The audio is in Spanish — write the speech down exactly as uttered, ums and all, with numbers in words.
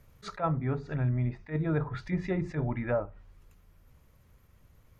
Cambios en el Ministerio de Justicia y Seguridad.